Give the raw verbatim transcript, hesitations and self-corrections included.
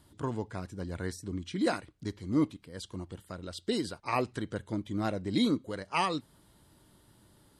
provocati dagli arresti domiciliari, detenuti che escono per fare la spesa, altri per continuare a delinquere, altri